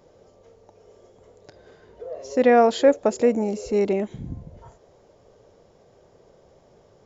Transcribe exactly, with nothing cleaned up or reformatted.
сериал шеф последние серии